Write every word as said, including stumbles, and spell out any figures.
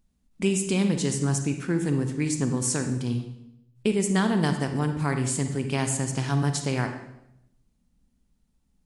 These damages must be proven with reasonable certainty. It is not enough that one party simply guess as to how much they are